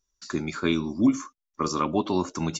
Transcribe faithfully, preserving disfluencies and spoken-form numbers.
Михаил Вульф разработал автоматизированную